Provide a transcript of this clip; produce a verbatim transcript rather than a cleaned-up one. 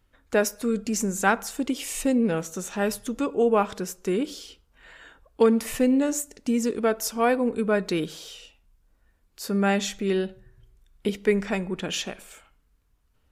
dass du diesen Satz für dich findest. Das heißt, du beobachtest dich und findest diese Überzeugung über dich. Zum Beispiel, ich bin kein guter Chef.